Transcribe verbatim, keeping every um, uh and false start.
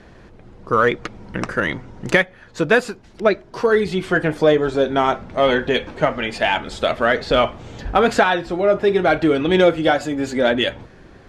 grape, and cream. Okay, so that's like crazy freaking flavors that not other dip companies have and stuff, right? So I'm excited. So what I'm thinking about doing, let me know if you guys think this is a good idea.